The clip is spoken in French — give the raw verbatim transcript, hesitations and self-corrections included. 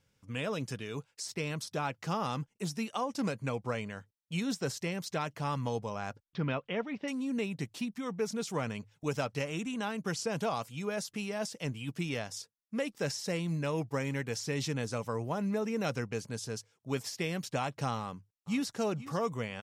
Mailing to do, Stamps dot com is the ultimate no-brainer. Use the Stamps dot com mobile app to mail everything you need to keep your business running with up to eighty-nine percent off U S P S and U P S. Make the same no-brainer decision as over one million other businesses with Stamps dot com. Use code PROGRAM